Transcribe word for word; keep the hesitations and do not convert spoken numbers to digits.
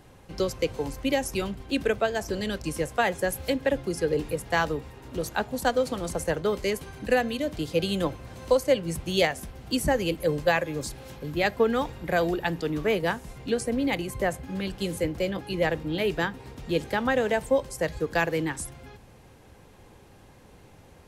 de conspiración y propagación de noticias falsas en perjuicio del Estado. Los acusados son los sacerdotes Ramiro Tijerino, José Luis Díaz y Sadiel Eugarrios, el diácono Raúl Antonio Vega, los seminaristas Melkin Centeno y Darwin Leiva y el camarógrafo Sergio Cárdenas.